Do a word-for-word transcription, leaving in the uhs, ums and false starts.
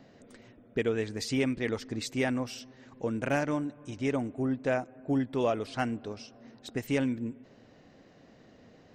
Pero desde siempre los cristianos honraron y dieron culta, culto a los santos, especialmente